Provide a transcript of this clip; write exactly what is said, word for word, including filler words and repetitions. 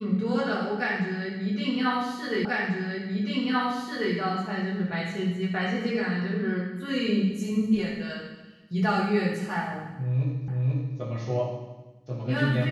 挺多的，我感觉一定要试的我感觉一定要试的一道菜就是白切鸡，白切鸡感觉就是最经典的一道粤菜了。嗯嗯，怎么说？怎么个因为经典